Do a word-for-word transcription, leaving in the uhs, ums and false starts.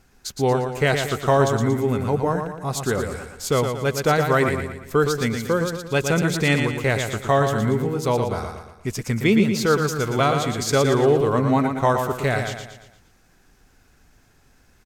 Explore cash for cars removal in Hobart, Australia. So, let's dive right in. First things first, let's understand what cash for cars removal is all about. It's a convenient service that allows you to sell your old or unwanted car for cash.